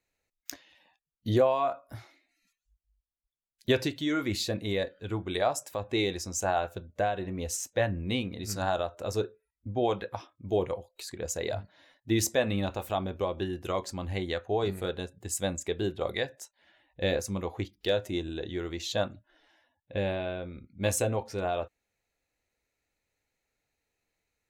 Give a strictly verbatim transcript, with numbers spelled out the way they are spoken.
Ja, jag tycker Eurovision är roligast för att det är liksom så här, för där är det mer spänning. Det är så här att, alltså, både, ah, både och skulle jag säga. Det är ju spänningen att ta fram ett bra bidrag som man hejar på mm. för det, det svenska bidraget eh, som man då skickar till Eurovision. Eh, men sen också det här att